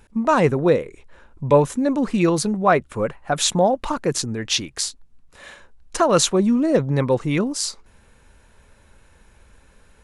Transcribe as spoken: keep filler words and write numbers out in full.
By the way, both Nimbleheels and Whitefoot have small pockets in their cheeks. Tell us where you live, Nimbleheels.